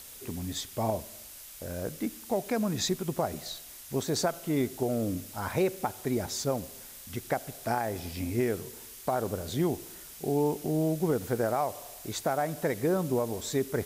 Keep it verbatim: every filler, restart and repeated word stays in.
municipal de qualquer município do país. Você sabe que com a repatriação de capitais de dinheiro para o Brasil, o, o governo federal estará entregando a você,